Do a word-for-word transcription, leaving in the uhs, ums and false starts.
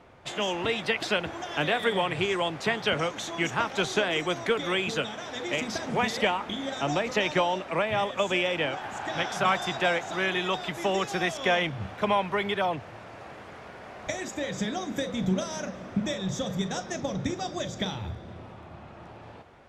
Lee Dixon, and everyone here on tenterhooks, you'd have to say with good reason. It's Huesca, and they take on Real Oviedo. I'm excited, Derek, really looking forward to this game. Come on, bring it on. Este es el once titular del Sociedad Deportiva Huesca.